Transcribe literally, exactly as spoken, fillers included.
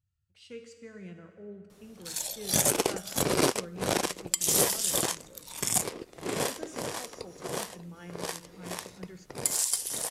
Shakespearean or Old English is the best where you speak modern English. This is helpful to keep in mind when you're trying to understand.